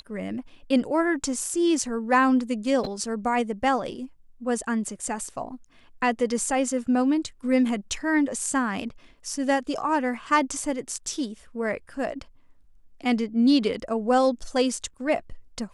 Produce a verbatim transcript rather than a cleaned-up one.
Grim, in order to seize her round the gills or by the belly, was unsuccessful. At the decisive moment, Grim had turned aside, so that the otter had to set its teeth where it could, and it needed a well-placed grip to